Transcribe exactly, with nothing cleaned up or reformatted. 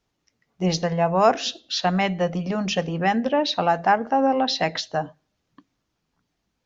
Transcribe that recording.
Des de llavors s'emet de dilluns a divendres a la tarda de La Sexta.